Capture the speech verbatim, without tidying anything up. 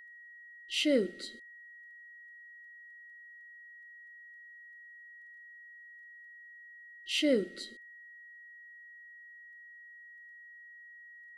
shoot, shoot,